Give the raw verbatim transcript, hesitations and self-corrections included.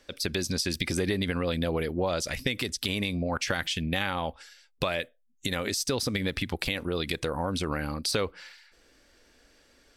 to businesses because they didn't even really know what it was. I think it's gaining more traction now, but you know, it's still something that people can't really get their arms around. So